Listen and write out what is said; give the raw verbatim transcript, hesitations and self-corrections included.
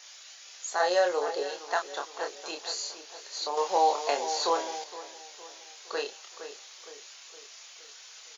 Sayur lodeh, dark chocolate dips, Soho and Sun. Great.